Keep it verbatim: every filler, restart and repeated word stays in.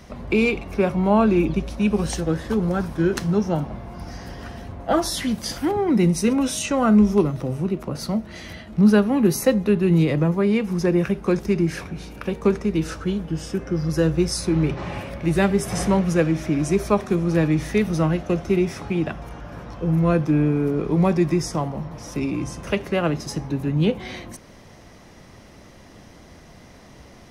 Et clairement, l'équilibre se refait au mois de novembre. Ensuite, hmm, des émotions à nouveau. Ben pour vous, les poissons, nous avons le sept de denier. Et ben, voyez, vous allez récolter les fruits. Récolter les fruits de ce que vous avez semé. Les investissements que vous avez faits, les efforts que vous avez faits, vous en récoltez les fruits là. Au mois de, au mois de décembre. C'est très clair avec ce sept de denier.